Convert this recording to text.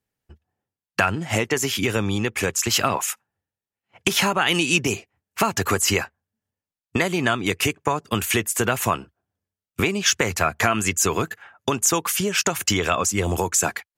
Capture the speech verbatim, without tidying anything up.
Dann hellte sich ihre Miene plötzlich auf. »Ich habe eine Idee. Warte kurz hier.« Nellie nahm ihr Kickboard und flitzte davon. Wenig später kam sie zurück und zog vier Stofftiere aus ihrem Rucksack.